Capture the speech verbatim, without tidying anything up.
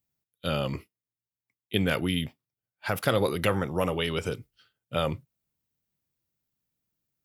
um, in that we have kind of let the government run away with it. Um,